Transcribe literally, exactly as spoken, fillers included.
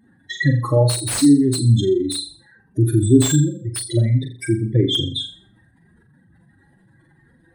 which can cause serious injuries, the physician explained to the patient.